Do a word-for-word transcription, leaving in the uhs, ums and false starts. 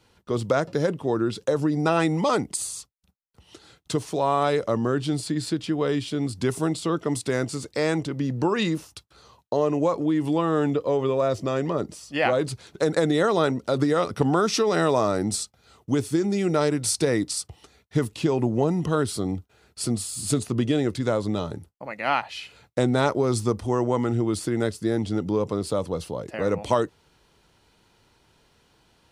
goes back to headquarters every nine months to fly emergency situations, different circumstances, and to be briefed on what we've learned over the last nine months. Yeah. Right? And and the airline, uh, the air, commercial airlines within the United States have killed one person since since the beginning of two thousand nine. Oh my gosh. And that was the poor woman who was sitting next to the engine that blew up on the Southwest flight. Terrible. Right? A part